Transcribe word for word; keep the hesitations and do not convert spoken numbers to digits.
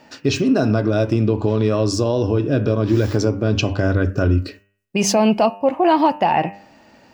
És mindent meg lehet indokolni azzal, hogy ebben a gyülekezetben csak erre telik. Viszont akkor hol a határ?